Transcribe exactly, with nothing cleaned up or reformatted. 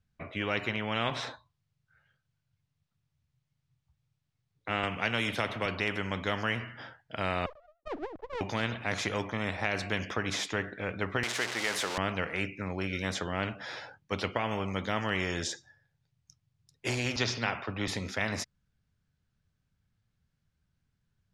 Do you like anyone else? Um, I know you talked about David Montgomery. Uh, Oakland, actually, Oakland has been pretty strict. Uh, they're pretty strict against a run. They're eighth in the league against a run. But the problem with Montgomery is he's just not producing fantasy.